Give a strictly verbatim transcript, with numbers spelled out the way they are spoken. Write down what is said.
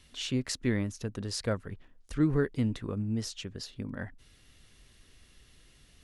she experienced at the discovery threw her into a mischievous humor.